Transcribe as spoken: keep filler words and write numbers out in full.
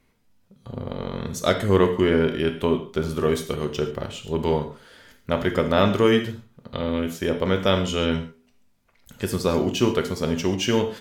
z akého roku je, je to ten zdroj, z ktorého čerpáš. Lebo napríklad na Android si ja pamätám, že keď som sa ho učil, tak som sa niečo učil